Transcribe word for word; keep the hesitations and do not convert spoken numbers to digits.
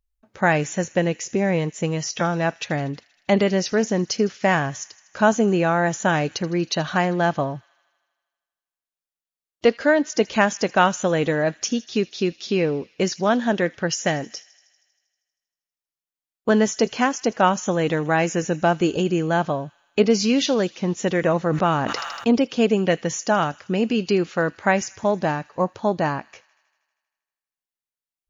price has been experiencing a strong uptrend, and it has risen too fast, causing the R S I to reach a high level. The current stochastic oscillator of T Q Q Q is one hundred percent. When the stochastic oscillator rises above the eighty level, it is usually considered overbought, indicating that the stock may be due for a price pullback or pullback.